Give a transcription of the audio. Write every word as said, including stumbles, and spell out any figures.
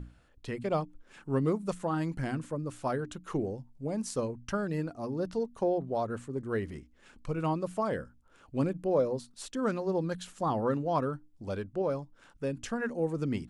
Take it up, remove the frying pan from the fire to cool. When so, turn in a little cold water for the gravy. Put it on the fire. When it boils, stir in a little mixed flour and water, let it boil, then turn it over the meat.